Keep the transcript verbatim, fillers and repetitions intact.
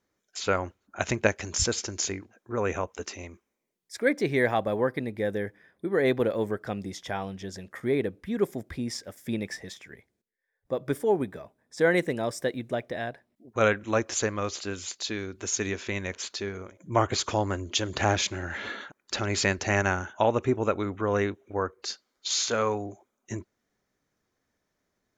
So I think that consistency really helped the team. It's great to hear how by working together, we were able to overcome these challenges and create a beautiful piece of Phoenix history. But before we go, is there anything else that you'd like to add? What I'd like to say most is to the city of Phoenix, to Marcus Coleman, Jim Tashner, Tony Santana, all the people that we really worked so